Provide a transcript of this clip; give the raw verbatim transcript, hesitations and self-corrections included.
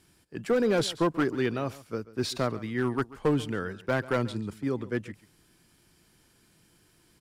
Joining us appropriately enough at this time of the year, Rick Posner. His background's in the field of education.